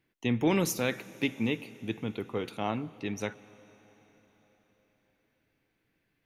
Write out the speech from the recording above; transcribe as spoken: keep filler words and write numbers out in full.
Den Bonustrack "Big Nick" widmete Coltrane dem Saxophonisten Art Taylor.